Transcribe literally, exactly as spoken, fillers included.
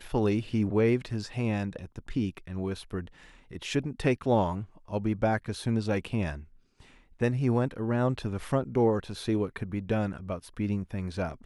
Regretfully, he waved his hand at the peak and whispered, "It shouldn't take long. I'll be back as soon as I can." Then he went around to the front door to see what could be done about speeding things up.